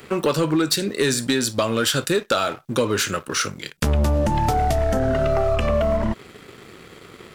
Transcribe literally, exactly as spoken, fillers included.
কথা বলেছেন এসবিএস বাংলার সাথে তার গবেষণা প্রসঙ্গে।